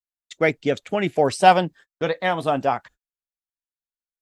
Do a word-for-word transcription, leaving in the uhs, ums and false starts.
Great gifts twenty-four seven. Go to Amazon dot com.